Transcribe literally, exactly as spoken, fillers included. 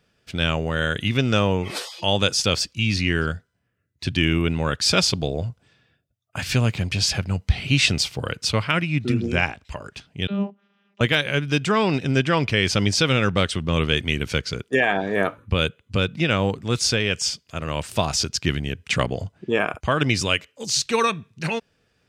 now where even though all that stuff's easier to do and more accessible, I feel like I just have no patience for it. So how do you do mm-hmm. that part? You know, like I, I the drone in the drone case, I mean, seven hundred bucks would motivate me to fix it. Yeah. Yeah. But, but you know, let's say it's, I don't know, a faucet's giving you trouble. Yeah. Part of me's like, let's just go to Home